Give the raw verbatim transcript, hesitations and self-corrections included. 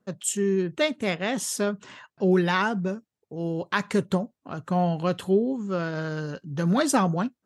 tu t'intéresses aux labs, aux hackathons euh, qu'on retrouve euh, de moins en moins